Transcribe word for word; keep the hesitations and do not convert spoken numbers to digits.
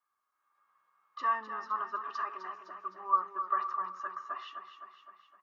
Joan was one of the protagonists of the War of the Breton Succession.